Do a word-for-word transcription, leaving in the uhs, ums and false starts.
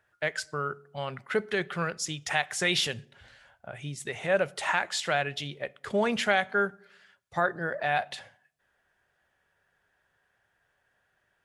expert on cryptocurrency taxation. Uh, he's the head of tax strategy at CoinTracker, partner at